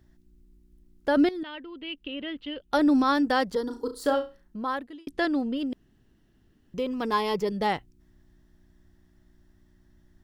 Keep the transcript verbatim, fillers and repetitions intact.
तमिलनाडु ते केरल च, हनुमान दा जनम उत्सव मार्गली धनु म्हीने दिन मनाया जंदा ऐ।